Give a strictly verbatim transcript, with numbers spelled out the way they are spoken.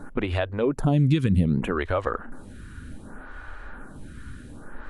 but he had no time given him to recover.